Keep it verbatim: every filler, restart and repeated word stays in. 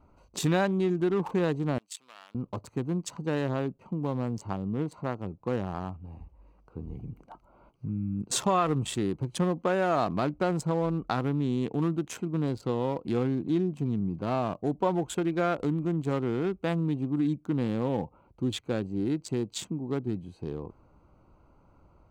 지난 일들을 후회하진 않지만 어떻게든 찾아야 할 평범한 삶을 살아갈 거야. 네, 그런 얘기입니다. 음, 서아름 씨, 백천 오빠야, 말단 사원 아름이 오늘도 출근해서 열일 중입니다. 오빠 목소리가 은근 저를 백뮤직으로 이끄네요. 두 시까지 제 친구가 돼주세요.